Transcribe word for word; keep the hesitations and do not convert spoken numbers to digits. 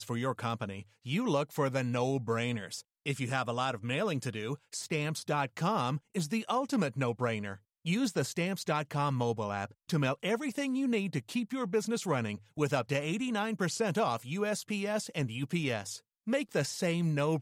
for your company, you look for the no-brainers. If you have a lot of mailing to do, Stamps dot com is the ultimate no-brainer. Use the Stamps dot com mobile app to mail everything you need to keep your business running with up to eighty-nine percent off U S P S and U P S. Make the same no